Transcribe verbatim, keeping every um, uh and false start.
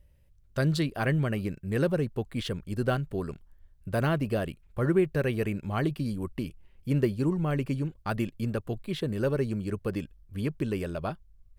தஞ்சை அரண்மனையின் நிலவறைப் பொக்கிஷம் இதுதான் போலும் தனாதிகாரி பழுவேட்டரையரின் மாளிகையை ஒட்டி இந்த இருள் மாளிகையும் அதில் இந்தப் பொக்கிஷ நிலவறையும் இருப்பதில் வியப்பில்லையல்லவா.